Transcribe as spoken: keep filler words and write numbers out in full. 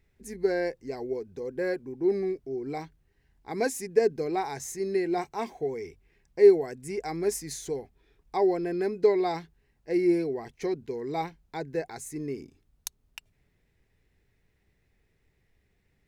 di be yeawɔ dɔ ɖe ɖoɖo nu o la, ame si de dɔ la asi nɛ la axɔe eye wòadi ame si sɔ awɔ nenem dɔ la eye wòatsɔ dɔ la ade asi nɛ.